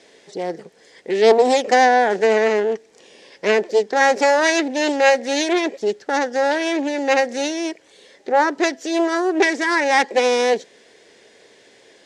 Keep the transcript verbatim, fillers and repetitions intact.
Je m'y garde. Un petit oiseau est venu me dire, un petit oiseau est venu me dire, trois petits mots baisant la neige.